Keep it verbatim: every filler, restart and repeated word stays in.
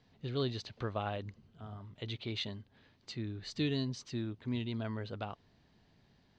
is really just to provide um, education to students, to community members about